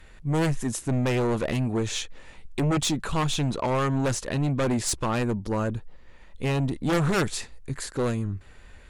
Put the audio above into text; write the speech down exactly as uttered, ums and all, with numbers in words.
Mirth is the mail of anguish, in which it cautions arm, lest anybody spy the blood, and "You're hurt!" exclaim.